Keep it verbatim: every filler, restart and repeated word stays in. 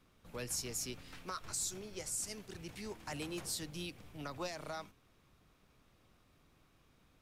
qualsiasi, ma assomiglia sempre di più all'inizio di una guerra.